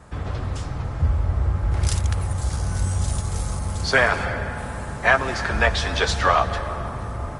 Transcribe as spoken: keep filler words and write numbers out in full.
Sam, Amelie's connection just dropped.